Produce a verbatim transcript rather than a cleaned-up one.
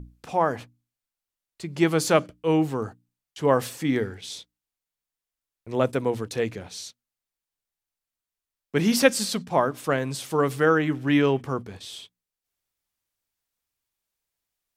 part to give us up over to our fears and let them overtake us. But he sets us apart, friends, for a very real purpose.